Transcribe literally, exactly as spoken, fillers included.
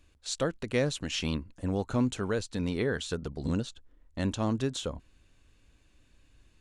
"Start the gas machine, and we'll come to rest in the air," said the balloonist, and Tom did so.